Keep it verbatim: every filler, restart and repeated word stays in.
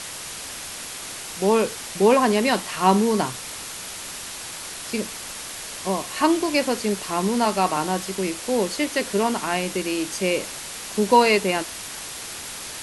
뭘 뭘 하냐면 다문화. 지금 어 한국에서 지금 다문화가 많아지고 있고 실제 그런 아이들이 제 국어에 대한